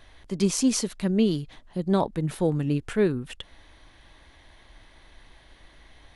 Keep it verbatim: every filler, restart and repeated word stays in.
The decease of Camille had not been formally proved.